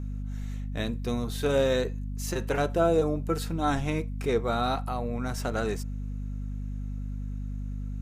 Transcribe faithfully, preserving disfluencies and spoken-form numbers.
Entonces se trata de un personaje que va a una sala de